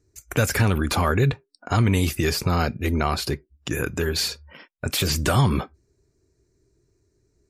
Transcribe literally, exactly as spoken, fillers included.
that's kind of retarded. I'm an atheist, not agnostic. There's, that's just dumb.